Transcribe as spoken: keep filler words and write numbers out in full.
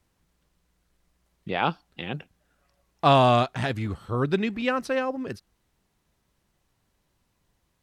Yeah, and? Uh, have you heard the new Beyonce album? It's